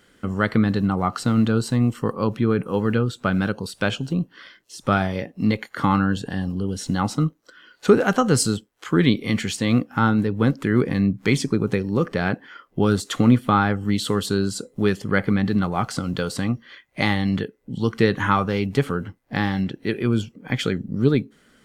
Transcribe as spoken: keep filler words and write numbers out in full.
of recommended naloxone dosing for opioid overdose by medical specialty. It's by Nick Connors and Lewis Nelson. So I thought this was pretty interesting. Um, they went through and basically what they looked at was twenty-five resources with recommended naloxone dosing and looked at how they differed. And it, it was actually really